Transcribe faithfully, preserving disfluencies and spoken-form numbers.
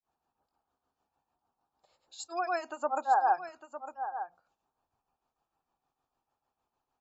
Что это за бардак? Что это за бардак?